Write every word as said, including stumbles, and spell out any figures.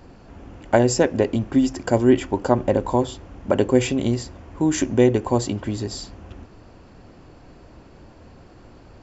I accept that increased coverage will come at A cost but the question is who should bear the cost increases